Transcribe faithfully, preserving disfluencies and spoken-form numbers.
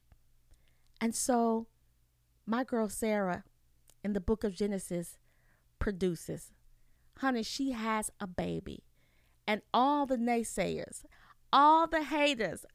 And so my girl Sarah in the book of Genesis produces. Honey, she has a baby. And all the naysayers, all the haters